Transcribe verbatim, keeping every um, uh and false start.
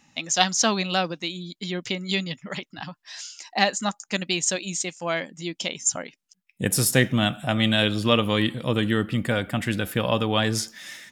So I'm so in love with the European Union right now. Uh, it's not going to be so easy for the U K. Sorry. It's a statement. I mean, uh, there's a lot of other European countries that feel otherwise.